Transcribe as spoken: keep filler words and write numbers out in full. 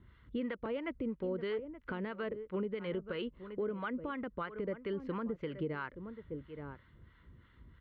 இந்த பயணத்தின் போது கணவர் புனித நெருப்பை ஒரு மண்பாண்ட பாத்திரத்தில் சுமந்து செல்கிறார்.